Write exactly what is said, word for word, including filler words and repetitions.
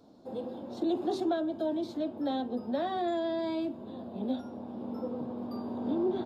Sleep na si Mami Tony. Sleep na. Good night. Ayun na. Ayun na.